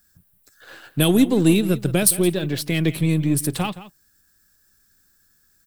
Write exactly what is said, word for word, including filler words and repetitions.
Now, we believe that the best way to understand a community is to talk